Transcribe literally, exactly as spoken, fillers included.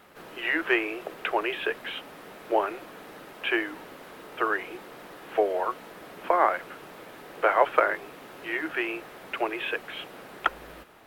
U V twenty-six. One, two, three, four, five. Baofeng, U V twenty-six.